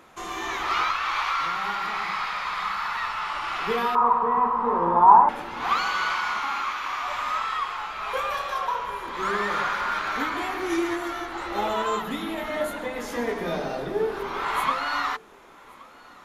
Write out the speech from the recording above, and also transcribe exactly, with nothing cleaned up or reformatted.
We have a friend here, right? Yeah. We gave you a very special girl.